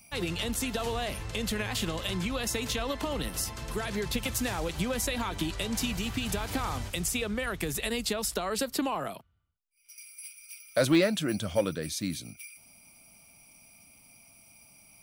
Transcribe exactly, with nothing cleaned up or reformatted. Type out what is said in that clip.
N C double A, international, and U S H L opponents. Grab your tickets now at U S A Hockey N T D P dot com and see America's N H L stars of tomorrow. As we enter into holiday season,